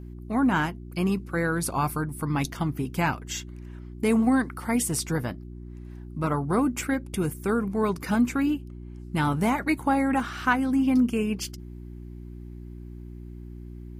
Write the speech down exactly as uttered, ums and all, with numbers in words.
or not, any prayers offered from my comfy couch. They weren't crisis-driven. But a road trip to a third-world country? Now that required a highly engaged